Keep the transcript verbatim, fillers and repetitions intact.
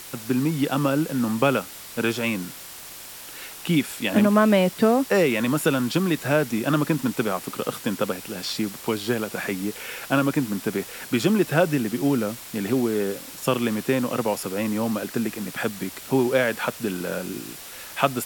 بالمية أمل إنه مبلا رجعين. كيف يعني؟ إنه ما ماتوا؟ إيه يعني مثلا جملة هادي أنا ما كنت منتبه على فكرة، أختي انتبهت لهالشي وبتوجه لها تحية، أنا ما كنت منتبه بجملة هادي اللي بيقولها اللي هو صار لي مئتين وأربعة وسبعين يوم ما قلت لك إني بحبك، هو قاعد حد ال حد